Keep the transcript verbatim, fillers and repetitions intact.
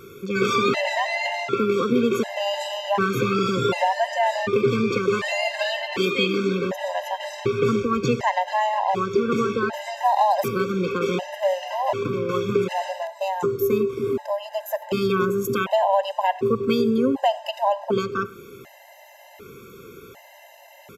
तो अभी भी से हम घर पे हम चाबा ये थे हमने बस हम पहुंचे खाना खाया और थोड़ा बहुत उसके बाद हम निकल गए और हम सबसे तो ये देख सकते हैं यहाँ से स्टार्ट है और ये पठानकोट में न्यू बैंकेट हॉल खुला था।